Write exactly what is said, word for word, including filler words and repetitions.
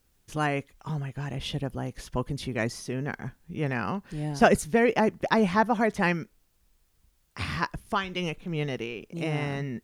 It's like, oh my God, I should have like spoken to you guys sooner, you know? Yeah. So it's very, I, I have a hard time ha- finding a community yeah. in